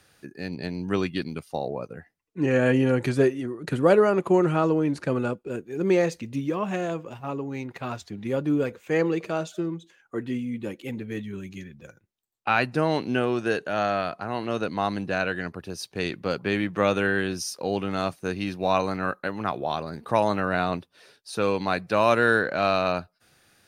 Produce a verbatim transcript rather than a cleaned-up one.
and, and really get into fall weather. Yeah, you know, because because right around the corner, Halloween's coming up. Uh, let me ask you, do y'all have a Halloween costume? Do y'all do like family costumes, or do you like individually get it done? I don't know that uh, I don't know that mom and dad are going to participate, but baby brother is old enough that he's waddling or not waddling, crawling around. So my daughter, uh,